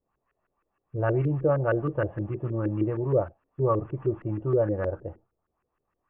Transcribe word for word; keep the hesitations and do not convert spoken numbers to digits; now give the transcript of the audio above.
Labirintoan galduta sentitu nuen nire burua zu aurkitu zintudanera arte.